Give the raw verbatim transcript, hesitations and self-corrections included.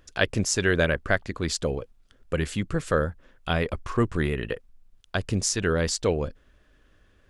I consider that I practically stole it. But if you prefer, I appropriated it. I consider I stole it.